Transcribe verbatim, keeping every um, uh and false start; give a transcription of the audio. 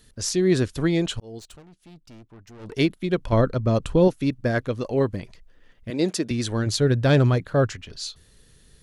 A series of three-inch holes twenty feet deep were drilled eight feet apart about twelve feet back of the ore bank, and into these were inserted dynamite cartridges.